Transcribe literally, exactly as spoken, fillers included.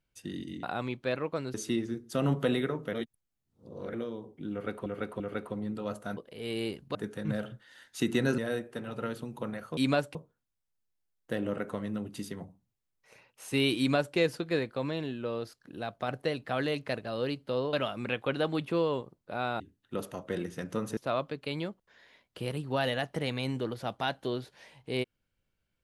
Sí, A mi perro cuando sí, sí, son un peligro, pero yo lo, lo, reco- lo reco- lo recomiendo bastante eh, bu- de tener. Si tienes la idea de tener otra vez un conejo, y más que, te lo recomiendo muchísimo. sí, y más que eso que se comen los la parte del cable del cargador y todo. Bueno, me recuerda mucho a Los papeles. Entonces, estaba pequeño, que era igual, era tremendo, los zapatos.